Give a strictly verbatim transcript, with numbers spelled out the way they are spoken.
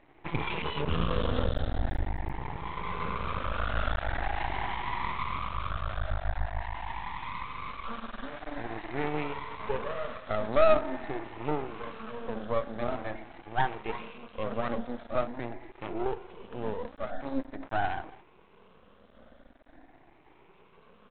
Really, I love to move and work business around it and want to do something that looks good or seems to climb.